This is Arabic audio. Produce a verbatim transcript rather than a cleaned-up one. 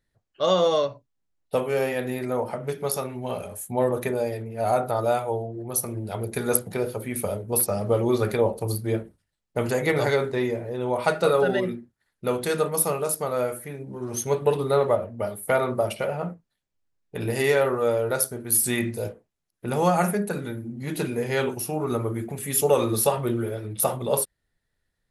اه. طب يعني لو حبيت مثلا م- في مرة كده يعني قعدنا على قهوة ومثلا عملت لي رسمة كده خفيفة بص على بلوزة كده واحتفظ بيها. أنا بتعجبني طب الحاجات دي يعني وحتى طب لو تمام. لو تقدر مثلا رسمة على في الرسومات برضو اللي أنا ب- ب- فعلا بعشقها اللي هي الرسم بالزيت ده اللي هو عارف أنت البيوت اللي هي القصور لما بيكون في صورة لصاحب ال- صاحب الأصل